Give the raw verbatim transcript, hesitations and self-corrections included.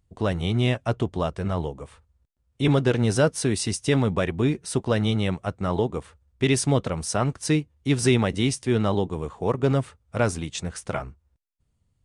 уклонение от уплаты налогов и модернизацию системы борьбы с уклонением от налогов, пересмотром санкций и взаимодействию налоговых органов различных стран.